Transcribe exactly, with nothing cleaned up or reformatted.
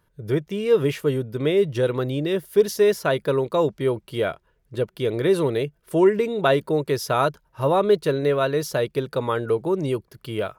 द्वितीय विश्व युद्ध में जर्मनी ने फिर से साइकिलों का उपयोग किया, जबकि अंग्रेज़ों ने फ़ोल्डिंग बाइकों के साथ हवा में चलने वाले साइकिल कमांडो को नियुक्त किया।